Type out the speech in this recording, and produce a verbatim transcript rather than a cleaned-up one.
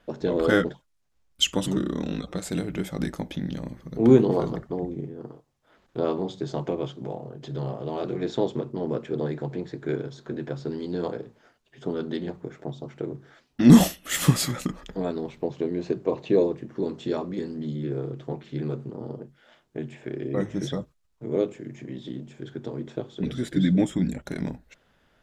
Partir euh, Après, contre. je pense Hmm. qu'on a passé l'âge de faire des campings, hein. On n'a pas Oui, non, là, vraiment. maintenant, oui. euh, Là, avant, c'était sympa parce que bon, on était dans la- dans l'adolescence. Maintenant, bah, tu vois, dans les campings, c'est que, c'est que des personnes mineures et c'est plutôt notre délire, quoi, je pense, hein, je t'avoue. Non, je pense pas. Non. Ouais, non, je pense que le mieux, c'est de partir. Tu te loues un petit Airbnb euh, tranquille maintenant. Et, et tu fais, Ouais, tu c'est fais ce que, ça. voilà, tu, tu visites, tu fais ce que tu as envie de faire. En C'est tout cas, c'est c'était des plus. bons souvenirs quand même, hein.